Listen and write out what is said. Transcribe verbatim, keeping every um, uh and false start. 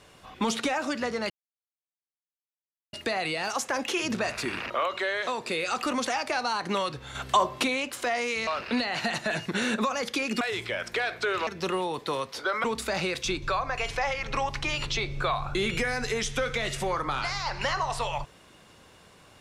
Most kell, hogy legyen egy perjel, aztán két betű. Oké. Okay. Oké, okay, akkor most el kell vágnod a kék-fehér... Nem, van egy kék... Melyiket? Kettő van. Drótot. De drót fehér csikka, meg egy fehér drót kék csikka. Igen, és tök egyformák. Nem, nem azok.